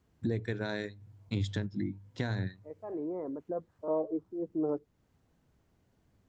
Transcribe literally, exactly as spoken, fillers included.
Play कर रहा है इंस्टेंटली, क्या है? ऐसा नहीं है मतलब अ, इस इस